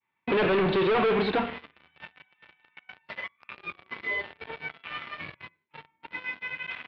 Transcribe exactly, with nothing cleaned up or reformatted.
என்ன தண்ணி பிடிச்சி வச்சுக்கலாம், போய் பிடிச்சிட்டா.